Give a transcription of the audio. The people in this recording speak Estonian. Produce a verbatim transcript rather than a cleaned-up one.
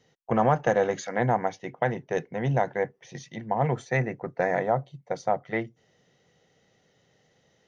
Kuna materjaliks on enamasti kvaliteetne villakrepp, siis ilma alusseelikuta ja jakita saab kleit